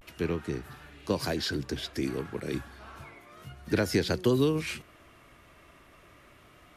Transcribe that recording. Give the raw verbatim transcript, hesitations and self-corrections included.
Espero que cojáis el testigo por ahí. Gracias a todos.